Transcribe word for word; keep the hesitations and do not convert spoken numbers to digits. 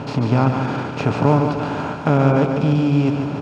сім'я чи фронт. І